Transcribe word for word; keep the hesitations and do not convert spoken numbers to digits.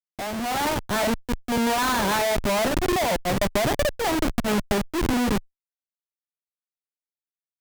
Aham, aí tipo, ah, aí agora não, agora não.